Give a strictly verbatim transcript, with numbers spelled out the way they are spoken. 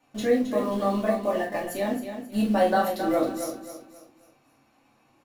por un nombre por la canción Give My Love to Rose.